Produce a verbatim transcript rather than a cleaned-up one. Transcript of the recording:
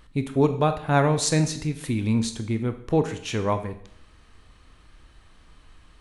It would but harrow sensitive feelings to give a portraiture of it.